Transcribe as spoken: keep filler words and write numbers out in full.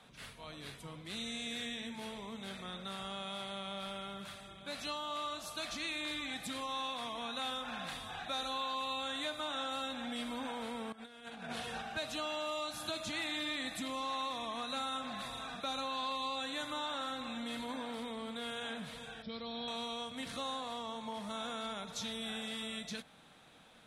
پای تو میمونه منم، به جز تو کی تو عالم برای من میمونه، به جز تو کی تو عالم برای من میمونه. تو رو میخوام و هرچی که